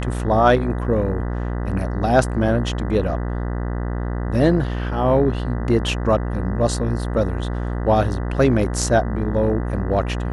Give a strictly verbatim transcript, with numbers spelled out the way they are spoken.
to fly and crow, and at last managed to get up. Then how he did strut and rustle his feathers, while his playmates sat below and watched him.